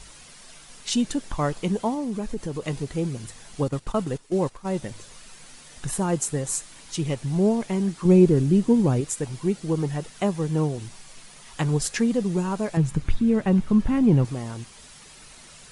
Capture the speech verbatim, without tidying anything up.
She took part in all reputable entertainment, whether public or private. Besides this, she had more and greater legal rights than Greek women had ever known, and was treated rather as the peer and companion of man.